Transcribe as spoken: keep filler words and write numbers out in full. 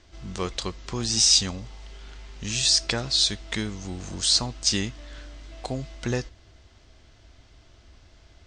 votre position jusqu'à ce que vous vous sentiez complètement